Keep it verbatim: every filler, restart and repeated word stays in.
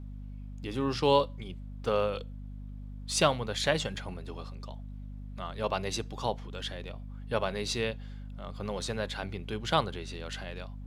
也就是说你的项目的筛选成本就会很高啊，要把那些不靠谱的筛掉，要把那些呃可能我现在产品对不上的这些要拆掉